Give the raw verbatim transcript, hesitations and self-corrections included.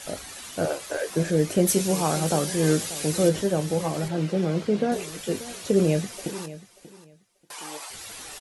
呃呃，就是天气不好，然后导致红色的质量不好，然后已经能推断这这个年。